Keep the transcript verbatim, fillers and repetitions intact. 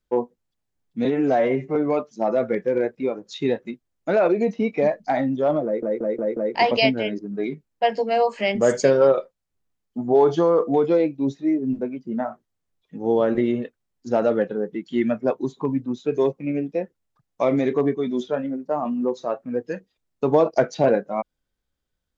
तो मेरी लाइफ भी बहुत ज्यादा बेटर रहती और अच्छी रहती। मतलब अभी भी ठीक है, I enjoy my life life life life life को आई पसंद गेट है मेरी इट। जिंदगी। पर तुम्हें वो फ्रेंड्स बट चाहिए। वो जो वो जो एक दूसरी जिंदगी थी ना, वो वाली ज्यादा बेटर रहती कि मतलब उसको भी दूसरे दोस्त नहीं मिलते और मेरे को भी कोई दूसरा नहीं मिलता, हम लोग साथ में रहते तो बहुत अच्छा रहता।